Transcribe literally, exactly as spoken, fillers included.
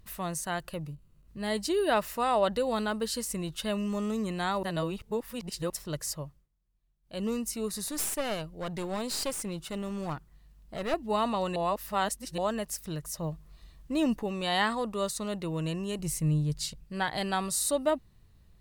Fonsa Akabi. Nigeria for a wɔde wɔn abɛhyɛ sinitwa mu no nyinaa na oyibo free Netflix ho. Ɛno nti osusu sɛ wɔde wɔn hyɛ sinitwa no mu a ɛbɛboa ma wɔn wɔ fast wɔ Netflix ho. Ni mpomia ya ahodoɔ so no de wɔn ani adi sini yɛkyi. Na ɛnam so bɛ